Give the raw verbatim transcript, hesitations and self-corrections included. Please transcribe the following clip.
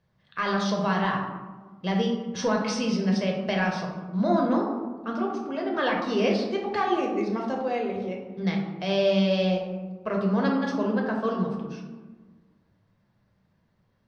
Αλλά σοβαρά. Δηλαδή, σου αξίζει να σε περάσω μόνο ανθρώπους που λένε μαλακίες. Τύπου Καλίδης, με αυτά που έλεγε. Ναι. Ε, προτιμώ να μην ασχολούμαι καθόλου με αυτούς.